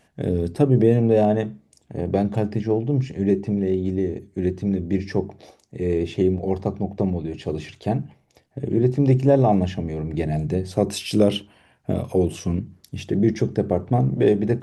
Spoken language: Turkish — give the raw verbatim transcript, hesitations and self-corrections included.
Ee, tabii benim de yani e, ben kaliteci olduğum için üretimle ilgili üretimle birçok e, şeyim ortak noktam oluyor çalışırken. E, üretimdekilerle anlaşamıyorum genelde. Satışçılar e, olsun işte birçok departman ve bir de